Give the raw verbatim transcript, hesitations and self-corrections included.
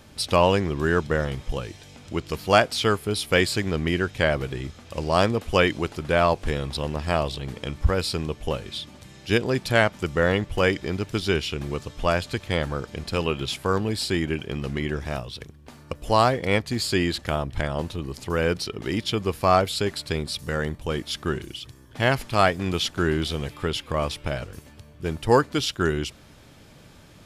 Installing the rear bearing plate. With the flat surface facing the meter cavity, align the plate with the dowel pins on the housing and press into place. Gently tap the bearing plate into position with a plastic hammer until it is firmly seated in the meter housing. Apply anti-seize compound to the threads of each of the five sixteenths bearing plate screws. Half tighten the screws in a crisscross pattern. Then torque the screws